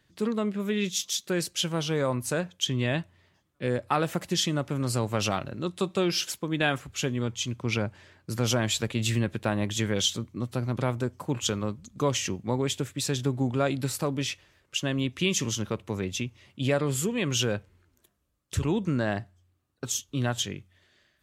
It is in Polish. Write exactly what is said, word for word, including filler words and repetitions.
Trudno mi powiedzieć, czy to jest przeważające, czy nie, ale faktycznie na pewno zauważalne. No to, to już wspominałem w poprzednim odcinku, że zdarzają się takie dziwne pytania, gdzie wiesz, to, no tak naprawdę, kurczę, no gościu, mogłeś to wpisać do Google'a i dostałbyś przynajmniej pięć różnych odpowiedzi i ja rozumiem, że trudne, inaczej,